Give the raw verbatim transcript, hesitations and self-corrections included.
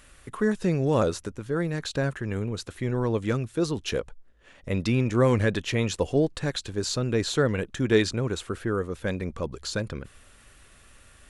The queer thing was that the very next afternoon was the funeral of young Fizzlechip, and Dean Drone had to change the whole text of his Sunday sermon at two days' notice for fear of offending public sentiment.